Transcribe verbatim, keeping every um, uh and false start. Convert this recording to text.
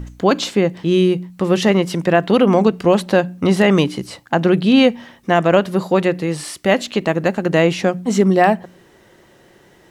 в почве и повышение температуры могут просто не заметить. А другие, наоборот, выходят из спячки тогда, когда еще Земля